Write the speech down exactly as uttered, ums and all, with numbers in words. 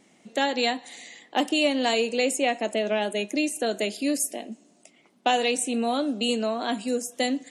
aquí en la Iglesia Catedral de Cristo de Houston. Padre Simón vino a Houston